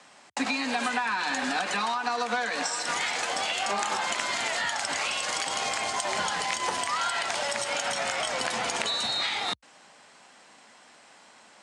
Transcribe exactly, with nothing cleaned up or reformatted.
Again, number nine, Dawn Oliveris.